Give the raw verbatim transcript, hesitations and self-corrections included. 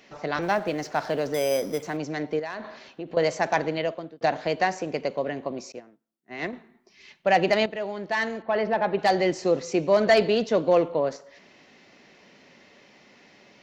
Zelanda, tienes cajeros de, de esa misma entidad y puedes sacar dinero con tu tarjeta sin que te cobren comisión. ¿eh? Por aquí también preguntan cuál es la capital del sur, si Bondi Beach o Gold Coast.